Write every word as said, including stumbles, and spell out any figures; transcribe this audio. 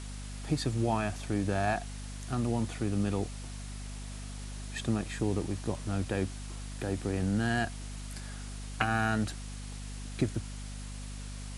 piece of wire through there and the one through the middle, just to make sure that we've got no de debris in there, and give the